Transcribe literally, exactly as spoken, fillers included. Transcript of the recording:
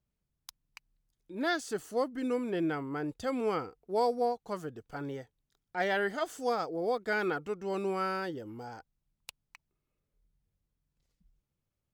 Nursefoɔ binom nenam mantam a wɔrewɔ COVID paneɛ. Ayarehwɛfoɔ a wɔwɔ Ghana dodoɔ no ara yɛ mmaa.